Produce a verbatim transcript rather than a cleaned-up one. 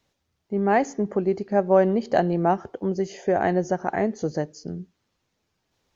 Die meisten Politiker wollen nicht an die Macht, um sich für eine Sache einzusetzen.